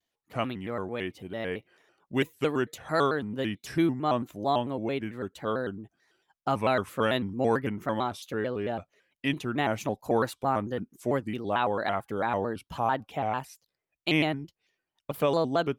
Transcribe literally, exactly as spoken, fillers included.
coming your way today with the return, the two-month long-awaited return of our friend Morgan from Australia, international correspondent for the Lauer After Hours podcast, and a fellow Levitt